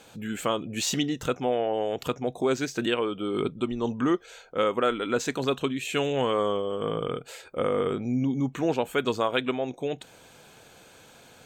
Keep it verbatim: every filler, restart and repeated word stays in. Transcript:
du, fin, du simili traitement, traitement croisé, c'est-à-dire de dominante bleue. Euh, voilà, la, la séquence d'introduction euh, euh, nous, nous plonge en fait dans un règlement de compte